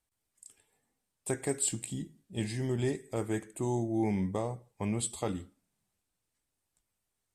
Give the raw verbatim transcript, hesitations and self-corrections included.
Takatsuki est jumelée avec Toowoomba en Australie.